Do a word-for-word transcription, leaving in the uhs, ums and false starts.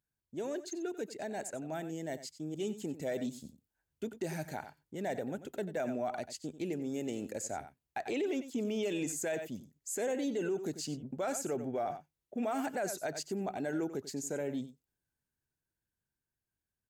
Yawancin lokaci ana tsammani yana cikin yankin tarihi, duk da haka yana da matuƙar damuwa a cikin ilimin yanayin ƙasa. A ilimin kimiyyar lissafi, sarari da lokaci ba su rabu ba, kuma an haɗa su a cikin ma'anar lokacin sarari.